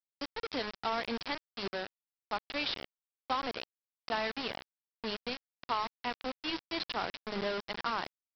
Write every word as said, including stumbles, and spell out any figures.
The symptoms are intense fever, frustration, vomiting, diarrhea, sneezing, cough, and profuse discharge from the nose and eyes.